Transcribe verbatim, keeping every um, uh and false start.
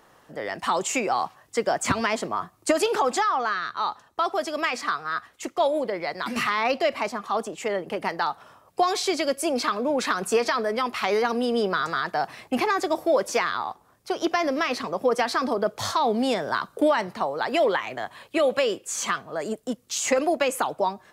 的人跑去哦。 这个强买什么酒精口罩啦，哦，包括这个卖场啊，去购物的人呐、啊，排队排成好几圈的，你可以看到，光是这个进场、入场、结账的这样排的这样密密麻麻的，你看到这个货架哦，就一般的卖场的货架上头的泡面啦、罐头啦，又来了，又被抢了一一全部被扫光。